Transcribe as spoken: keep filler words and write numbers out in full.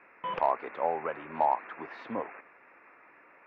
Target already marked with smoke.